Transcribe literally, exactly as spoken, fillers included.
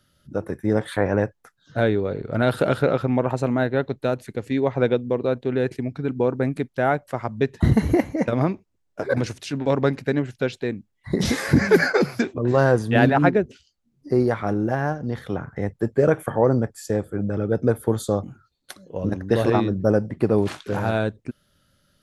ده تديلك خيالات. ايوه ايوه، انا اخر اخر اخر مره حصل معايا كده، كنت قاعد في كافيه، واحده جت برضه قعدت تقول لي، قالت لي ممكن الباور بانك بتاعك، فحبيتها. تمام. ما شفتش الباور بانك تاني، ما شفتهاش تاني. والله يا يعني زميلي، حاجه. هي حلها نخلع. يعني انت إيه رايك في حوار انك تسافر ده لو جات لك فرصة انك تخلع من والله البلد دي كده وت...